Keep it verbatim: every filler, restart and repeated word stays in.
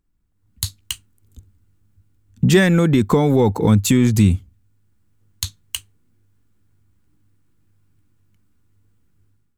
Jen no dey come work on Tuesday.